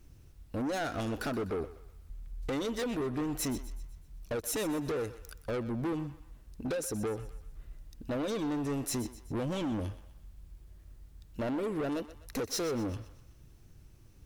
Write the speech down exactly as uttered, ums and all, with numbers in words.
onya amka dodo enje mbrodu nti otem de obubum desebo na won yimende nti wo hu no na no wura no kache no